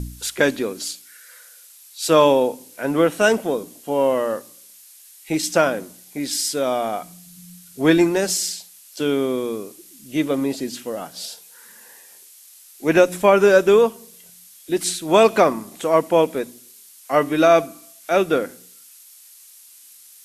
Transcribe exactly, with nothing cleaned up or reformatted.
schedules. So, and we're thankful for his time, his uh, willingness to give a message for us. Without further ado, let's welcome to our pulpit our beloved elder,